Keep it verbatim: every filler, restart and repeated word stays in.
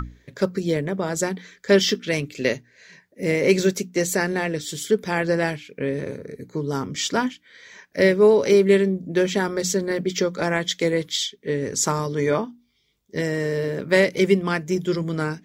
Kapı yerine bazen karışık renkli, e, egzotik desenlerle süslü perdeler e, kullanmışlar. E, ve o evlerin döşenmesine birçok araç gereç e, sağlıyor. E, ve evin maddi durumuna